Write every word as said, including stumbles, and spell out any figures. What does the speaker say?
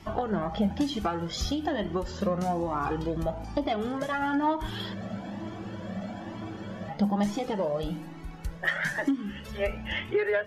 o no, che anticipa l'uscita del vostro nuovo album, ed è un brano come siete voi. In realtà